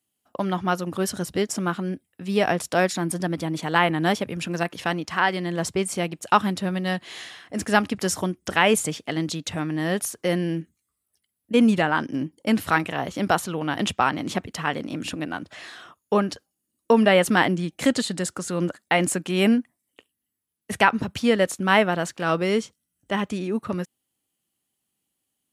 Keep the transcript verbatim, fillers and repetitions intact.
Um nochmal so ein größeres Bild zu machen, wir als Deutschland sind damit ja nicht alleine. Ne? Ich habe eben schon gesagt, ich war in Italien, in La Spezia gibt es auch ein Terminal. Insgesamt gibt es rund dreißig L N G-Terminals in den Niederlanden, in Frankreich, in Barcelona, in Spanien. Ich habe Italien eben schon genannt. Und um da jetzt mal in die kritische Diskussion einzugehen, es gab ein Papier, letzten Mai war das, glaube ich, da hat die E U-Kommission